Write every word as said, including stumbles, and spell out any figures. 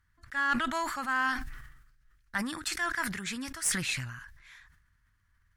Blbouchová. Paní učitelka v družině to slyšela.